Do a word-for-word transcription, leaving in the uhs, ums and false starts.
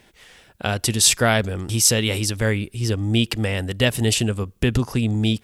uh, to describe him. He said, yeah, he's a very, he's a meek man. The definition of a biblically meek